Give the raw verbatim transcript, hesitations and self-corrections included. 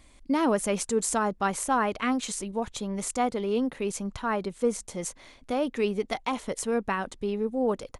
Now, as they stood side by side, anxiously watching the steadily increasing tide of visitors, they agreed that their efforts were about to be rewarded.